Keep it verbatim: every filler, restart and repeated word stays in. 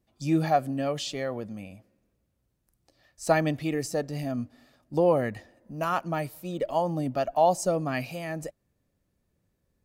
You have no share with me." Simon Peter said to him, "Lord, not my feet only, but also my hands